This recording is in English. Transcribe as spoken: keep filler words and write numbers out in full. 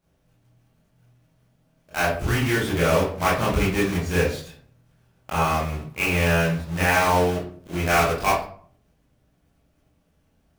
At three years ago, my company didn't exist. Um, and now we have a top